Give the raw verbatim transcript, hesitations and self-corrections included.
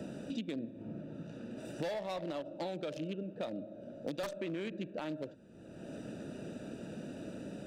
Vorhaben auch engagieren kann. Und das benötigt einfach